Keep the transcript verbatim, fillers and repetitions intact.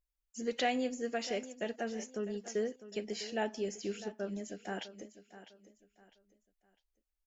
"Zwyczajnie wzywa się eksperta ze stolicy, kiedy ślad jest już zupełnie zatarty."